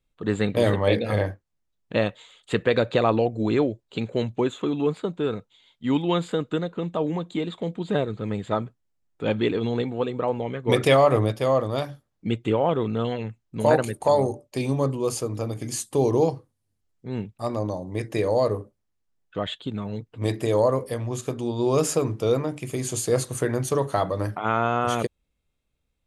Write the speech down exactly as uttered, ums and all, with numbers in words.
Por exemplo, É, você mas pega, é. é, você pega aquela Logo Eu, quem compôs foi o Luan Santana. E o Luan Santana canta uma que eles compuseram também, sabe? Então é bele- Eu não lembro, vou lembrar o nome agora. Meteoro, Meteoro, não é? Meteoro? Não, não Qual era que Meteoro. qual tem uma do Lua Santana que ele estourou? Hum, Ah, não, não. Meteoro. eu acho que não. Meteoro é música do Luan Santana que fez sucesso com o Fernando Sorocaba, né? Acho Ah, que